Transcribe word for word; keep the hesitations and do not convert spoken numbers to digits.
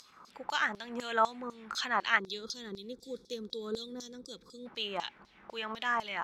กูก็อ่านตั้งเยอะแล้วมึงขนาดอ่านเยอะขนาดนี้นี่กูเตรียมตัวเรื่องหน้าตั้งเกือบครึ่งปีอะกูยังไม่ได้เลยอะ